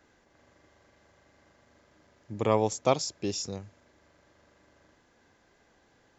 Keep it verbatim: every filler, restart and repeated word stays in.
бравл старс песня